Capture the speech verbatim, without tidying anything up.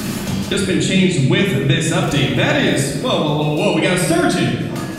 Just been changed with this update. That is, whoa, whoa, whoa, whoa, we got a surgeon.